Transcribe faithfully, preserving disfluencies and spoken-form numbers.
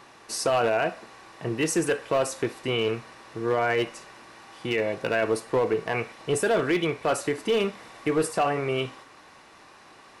saw that, and this is the plus fifteen right here that I was probing, and instead of reading plus fifteen, it was telling me